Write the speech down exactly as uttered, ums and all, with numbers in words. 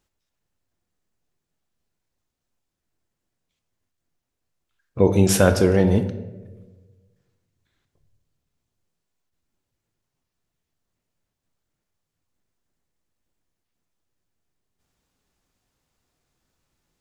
Oh, in Santorini?